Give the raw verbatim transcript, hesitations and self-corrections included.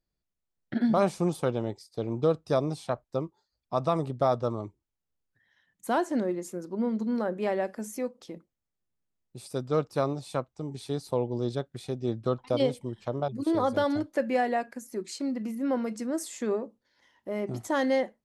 Ben şunu söylemek istiyorum. Dört yanlış yaptım. Adam gibi adamım. Zaten öylesiniz. Bunun bununla bir alakası yok ki. İşte dört yanlış yaptım bir şeyi sorgulayacak bir şey değil. Dört Hani yanlış mükemmel bir bunun şey zaten. adamlıkla bir alakası yok. Şimdi bizim amacımız şu. e, bir Hı, tane